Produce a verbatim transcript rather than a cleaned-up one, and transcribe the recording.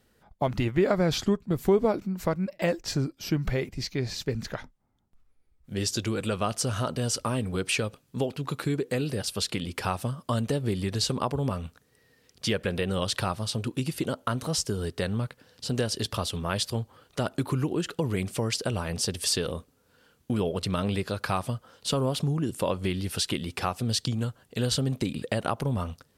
om det er ved at være slut med fodbolden for den altid sympatiske svensker. Vidste du, at Lavazza har deres egen webshop, hvor du kan købe alle deres forskellige kaffer og endda vælge det som abonnement? De har blandt andet også kaffer, som du ikke finder andre steder i Danmark, som deres Espresso Maestro, der er økologisk og Rainforest Alliance certificeret. Udover de mange lækre kaffer, så har du også mulighed for at vælge forskellige kaffemaskiner eller som en del af et abonnement.